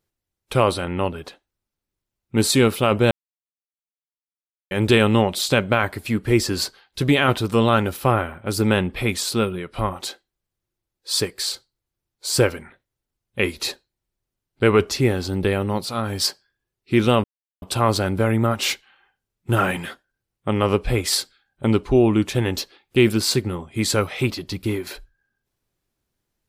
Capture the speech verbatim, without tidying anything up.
Tarzan nodded. Monsieur Flaubert and D'Eonort stepped back a few paces to be out of the line of fire as the men paced slowly apart. Six. Seven. Eight. There were tears in D'Eonort's eyes. He loved Tarzan very much. Nine. Another pace, and the poor lieutenant gave the signal he so hated to give.